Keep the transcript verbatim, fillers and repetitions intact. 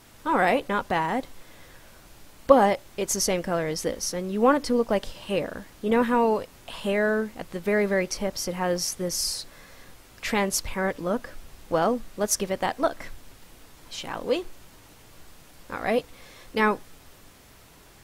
Alright, not bad. But it's the same color as this, and you want it to look like hair. You know how hair, at the very, very tips, it has this transparent look? Well, let's give it that look. Shall we? Alright. Now,